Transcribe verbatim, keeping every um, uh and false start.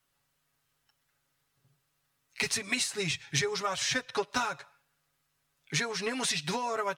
Keď si myslíš, že už máš všetko tak, že už nemusíš dôverovať